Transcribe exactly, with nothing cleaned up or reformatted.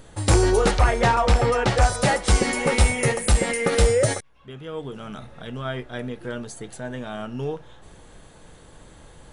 Baby, how going on now? I know I, I make real mistakes and I think I know